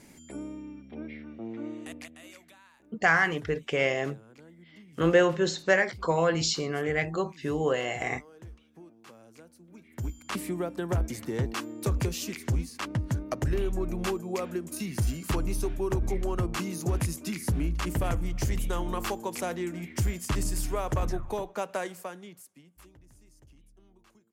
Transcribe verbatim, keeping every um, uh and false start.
Lontani perché non bevo più superalcolici, non li reggo più e If you rap, then rap is dead. Talk your shit, please. I blame Modu Modu, I blame T Z. For this Oporoko wanna bees, what is this, me? If I retreat, now when I fuck up, I they retreat. This is rap, I go call Kata if I need speed.